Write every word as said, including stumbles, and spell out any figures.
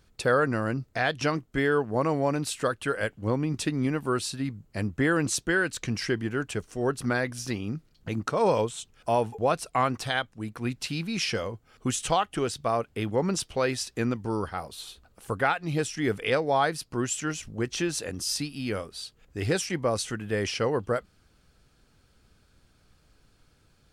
Tara Nurin, adjunct Beer one oh one instructor at Wilmington University and beer and spirits contributor to Ford's Magazine, and co-host of What's on Tap weekly T V show, who's talked to us about A Woman's Place in the Brewer House, a forgotten history of alewives, brewsters, witches, and C E Os. The history buffs for today's show are Brett